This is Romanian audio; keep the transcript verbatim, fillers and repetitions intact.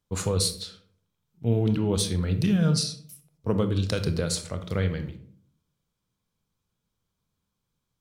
a fost unde osul e mai dens, probabilitatea de a se fractura e mai mică.